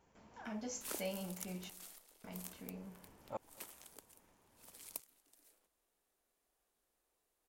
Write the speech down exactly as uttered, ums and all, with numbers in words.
I'm just staying in future, my dream.